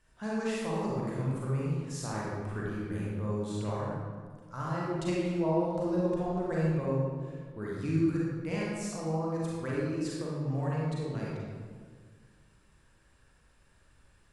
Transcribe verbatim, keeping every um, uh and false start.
I wish fall would come for me, sighed a pretty rainbow star. I would take you all to live upon the rainbow, where you could dance along its rays from morning till night.